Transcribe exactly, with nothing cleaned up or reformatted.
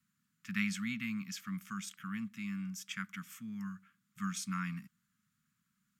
Today's reading is from First Corinthians chapter four, verse nine.